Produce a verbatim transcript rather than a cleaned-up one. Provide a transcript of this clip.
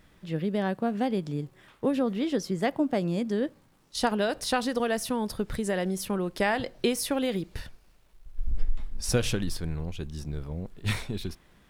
du Ribéracois Vallée de Lille. Aujourd'hui, je suis accompagnée de... Charlotte, chargée de relations entreprises à la mission locale et sur les R I P. Sacha Lissonneau, j'ai dix-neuf ans et je